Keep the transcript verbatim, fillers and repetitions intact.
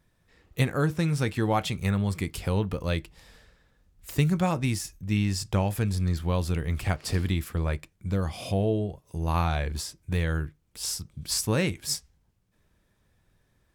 In Earthlings, like, you're watching animals get killed, but like, think about these these dolphins and these whales that are in captivity for like their whole lives. They're s- slaves.